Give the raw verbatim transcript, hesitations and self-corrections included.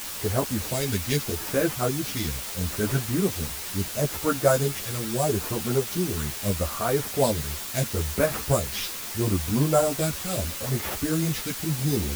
to help you find the gift that says how you feel and says it beautifully, with expert guidance and a wide assortment of jewelry of the highest quality at the best price. Go to Blue Nile dot com and experience the convenience